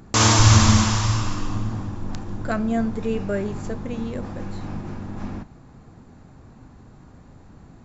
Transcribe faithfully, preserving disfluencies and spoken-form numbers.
ко мне андрей боится приехать